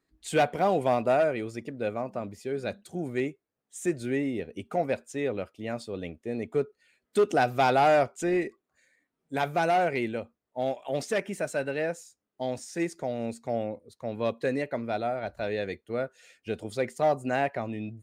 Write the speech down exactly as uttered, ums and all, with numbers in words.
Tu apprends aux vendeurs et aux équipes de vente ambitieuses à trouver, séduire et convertir leurs clients sur LinkedIn. Écoute, toute la valeur, tu sais, la valeur est là. On, on sait à qui ça s'adresse. On sait ce qu'on, ce, qu'on, ce qu'on va obtenir comme valeur à travailler avec toi. Je trouve ça extraordinaire qu'en une